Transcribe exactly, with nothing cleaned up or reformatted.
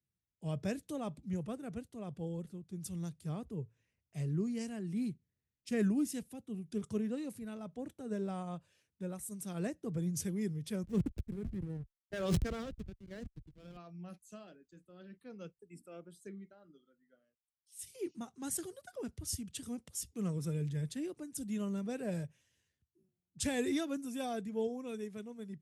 Ho aperto la, mio padre ha aperto la porta, tutto insonnacchiato, e lui era lì. Cioè lui si è fatto tutto il corridoio fino alla porta della, della stanza da letto per inseguirmi. Cioè, ero scarato praticamente, ti voleva ammazzare. Cioè stava cercando a te, ti stava perseguitando praticamente. Sì, ma, ma secondo te com'è possibile? Cioè, com'è possibile una cosa del genere? Cioè io penso di non avere... Cioè io penso sia tipo uno dei fenomeni